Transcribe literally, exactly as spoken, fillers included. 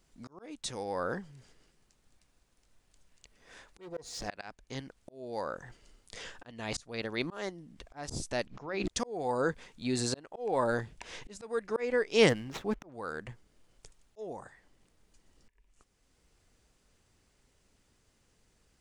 greater, we will set up an or. A nice way to remind us that greater uses an or is the word greater ends with the word or.